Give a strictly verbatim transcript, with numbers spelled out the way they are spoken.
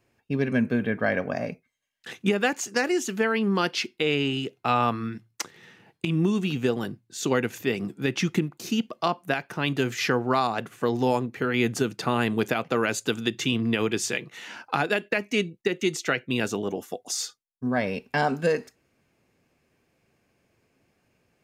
He would have been booted right away. Yeah, that's that is very much a um, a movie villain sort of thing, that you can keep up that kind of charade for long periods of time without the rest of the team noticing. Uh, that that did that did strike me as a little false. Right. Um, the